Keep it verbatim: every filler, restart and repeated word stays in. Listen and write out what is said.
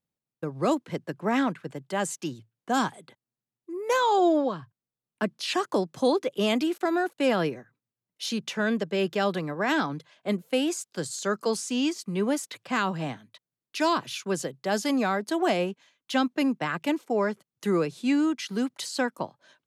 The rope hit the ground with a dusty thud. No! A chuckle pulled Andy from her failure. She turned the bay gelding around and faced the Circle C's newest cowhand. Josh was a dozen yards away, jumping back and forth through a huge looped circle,